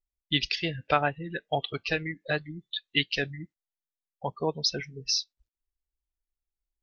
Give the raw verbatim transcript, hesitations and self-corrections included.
Il crée un parallèle entre Camus adulte et Camus encore dans sa jeunesse.